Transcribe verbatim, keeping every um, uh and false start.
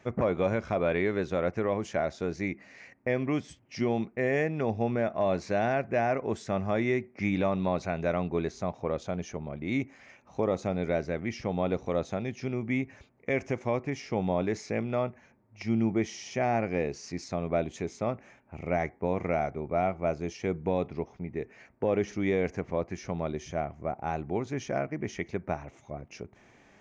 به پایگاه خبری وزارت راه و شهرسازی. امروز جمعه نهم آذر در استانهای گیلان، مازندران، گلستان، خراسان شمالی، خراسان رضوی، شمال خراسان جنوبی، ارتفاعات شمال سمنان، جنوب شرق سیستان و بلوچستان رگبار، رعد و برق، وزش باد رخ میده. بارش روی ارتفاعات شمال شرق و البرز شرقی به شکل برف خواهد شد.